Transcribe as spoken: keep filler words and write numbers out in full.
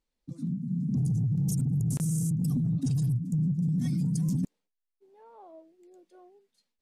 No, you don't.